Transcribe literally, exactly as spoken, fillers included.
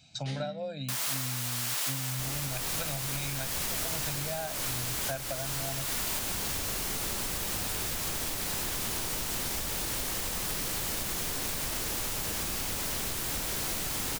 asombrado y, y, y bueno, me imagino cómo sería estar pagando nada más.